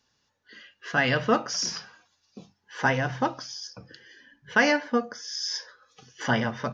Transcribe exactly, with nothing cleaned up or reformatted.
Firefox, Firefox, Firefox, Firefox.